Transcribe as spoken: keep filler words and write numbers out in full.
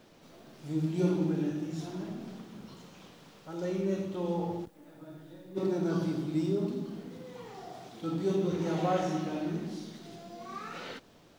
βιβλίο που μελετήσαμε, αλλά είναι το Ευαγγέλιο, ένα βιβλίο το οποίο το διαβάζει κανείς